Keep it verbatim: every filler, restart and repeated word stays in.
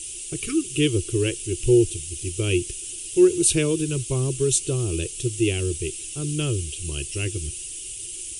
I can't give a correct report of the debate, for it was held in a barbarous dialect of the Arabic unknown to my dragoman.